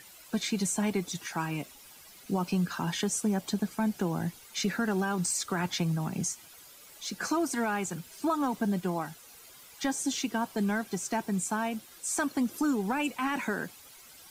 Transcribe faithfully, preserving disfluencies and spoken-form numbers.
but she decided to try it. Walking cautiously up to the front door, she heard a loud scratching noise. She closed her eyes and flung open the door. Just as she got the nerve to step inside, something flew right at her.